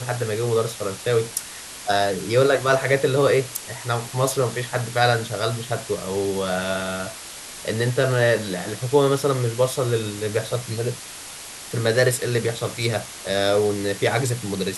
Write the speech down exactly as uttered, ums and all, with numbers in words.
لحد ما يجيبوا مدرس فرنساوي. آه، يقول لك بقى الحاجات اللي هو ايه، احنا في مصر مفيش حد فعلا شغال بشهادته، او آه، ان انت م- الحكومه مثلا مش باصه للي بيحصل في المدارس، في المدارس إيه اللي بيحصل فيها، آه، وان في عجز في المدرسين.